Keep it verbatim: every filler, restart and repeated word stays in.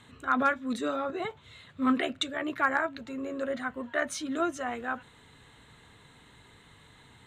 আবার পুজো হবে, মনটা একটুখানি খারাপ। দু তিন দিন ধরে ঠাকুরটা ছিল জায়গা